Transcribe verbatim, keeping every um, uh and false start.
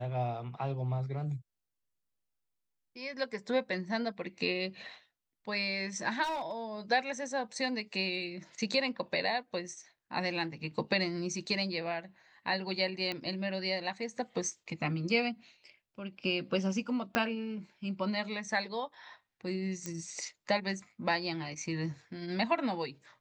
haga algo más grande. Sí, es lo que estuve pensando porque, pues, ajá, o, o darles esa opción de que si quieren cooperar, pues adelante, que cooperen, y si quieren llevar algo ya el día, el mero día de la fiesta, pues que también lleven, porque pues así como tal imponerles algo, pues tal vez vayan a decir, "Mm, mejor no voy".